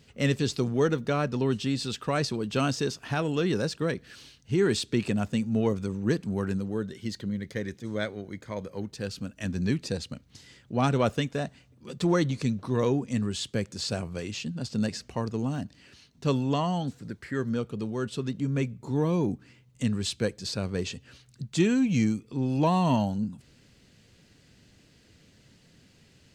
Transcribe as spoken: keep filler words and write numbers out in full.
And if it's the Word of God, the Lord Jesus Christ, or what John says, hallelujah, that's great. Here is speaking, I think, more of the written Word and the Word that he's communicated throughout what we call the Old Testament and the New Testament. Why do I think that? To where you can grow in respect to salvation. That's the next part of the line. To long for the pure milk of the Word so that you may grow in respect to salvation. Do you long